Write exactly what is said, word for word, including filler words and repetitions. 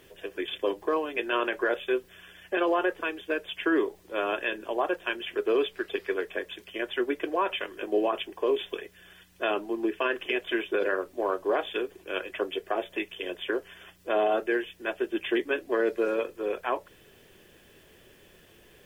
relatively slow-growing and non-aggressive. And a lot of times that's true. Uh, and a lot of times for those particular types of cancer, we can watch them, and we'll watch them closely. Um, when we find cancers that are more aggressive, uh, in terms of prostate cancer, uh, there's methods of treatment where the, the outcome